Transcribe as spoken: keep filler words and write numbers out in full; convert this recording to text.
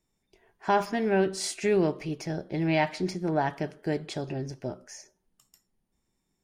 Hoffman wrote "Struwwelpeter" in reaction to the lack of good children's books.